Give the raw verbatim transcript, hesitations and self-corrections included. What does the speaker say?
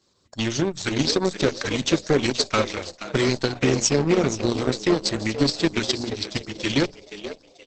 ниже в зависимости от количества лет стажа. При этом пенсионер в возрасте от семидесяти до семидесяти пяти лет